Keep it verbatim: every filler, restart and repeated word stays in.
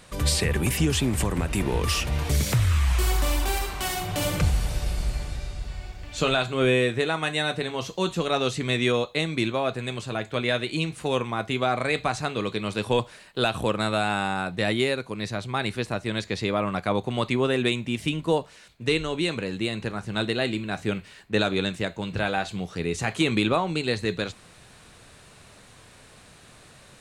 Servicios informativos. Son las nueve de la mañana, tenemos ocho grados y medio en Bilbao. Atendemos a la actualidad informativa repasando lo que nos dejó la jornada de ayer con esas manifestaciones que se llevaron a cabo con motivo del veinticinco de noviembre, el Día Internacional de la Eliminación de la Violencia contra las Mujeres. Aquí en Bilbao, miles de personas